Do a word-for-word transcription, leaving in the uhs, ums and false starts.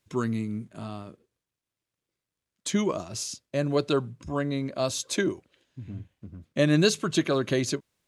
bringing uh, to us and what they're bringing us to. Mm-hmm. Mm-hmm. And in this particular case, it